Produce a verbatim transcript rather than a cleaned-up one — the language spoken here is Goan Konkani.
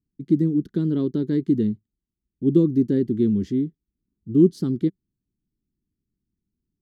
कितें उदकान रावता काय कितें? उदक दिताय तुगे म्हशी? दूद सामकें